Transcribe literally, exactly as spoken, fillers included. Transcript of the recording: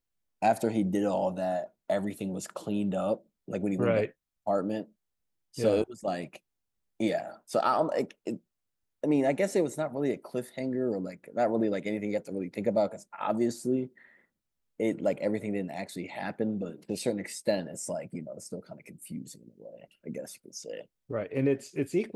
after he did all that, everything was cleaned up, like when he went right. to the apartment. So yeah. it was like, yeah. So I'm like, it, I mean, I guess it was not really a cliffhanger or like not really like anything you have to really think about because obviously it like everything didn't actually happen, but to a certain extent, it's like, you know, it's still kind of confusing in a way, I guess you could say. Right. And it's it's equally